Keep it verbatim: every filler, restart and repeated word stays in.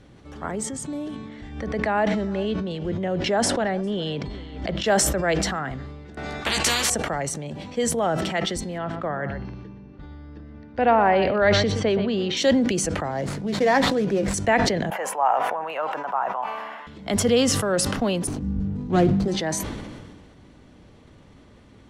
surprises me that the God who made me would know just what I need at just the right time. But it does surprise me. His love catches me off guard. But I, or I should say we, shouldn't be surprised. We should actually be expectant of his love when we open the Bible. And today's verse points right to just